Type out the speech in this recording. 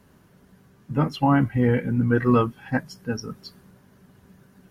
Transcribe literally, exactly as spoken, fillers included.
That's why I'm here in the middle of het desert.